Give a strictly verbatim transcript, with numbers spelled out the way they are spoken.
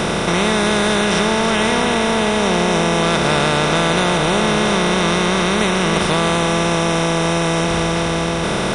من جوع وآمنهم من خوف